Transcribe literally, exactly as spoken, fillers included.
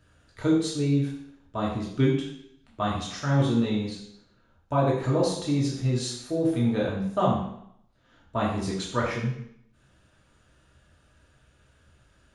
coat sleeve, by his boot, by his trouser knees, by the callosities of his forefinger and thumb, by his expression,